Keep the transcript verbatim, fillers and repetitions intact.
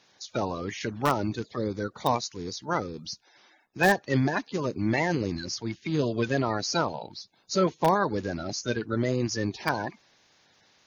fellows should run to throw their costliest robes. That immaculate manliness we feel within ourselves, so far within us that it remains intact,